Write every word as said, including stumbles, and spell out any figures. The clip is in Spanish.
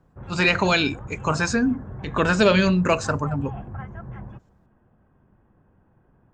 ¿Tú serías como el Scorsese? Scorsese para mí es un rockstar, por ejemplo.